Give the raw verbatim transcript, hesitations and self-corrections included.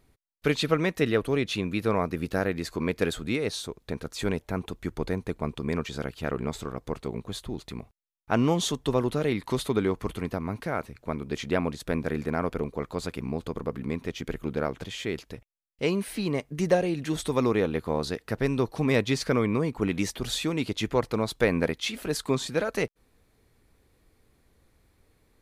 Principalmente gli autori ci invitano ad evitare di scommettere su di esso, tentazione tanto più potente quanto meno ci sarà chiaro il nostro rapporto con quest'ultimo, a non sottovalutare il costo delle opportunità mancate, quando decidiamo di spendere il denaro per un qualcosa che molto probabilmente ci precluderà altre scelte, e infine di dare il giusto valore alle cose, capendo come agiscano in noi quelle distorsioni che ci portano a spendere cifre sconsiderate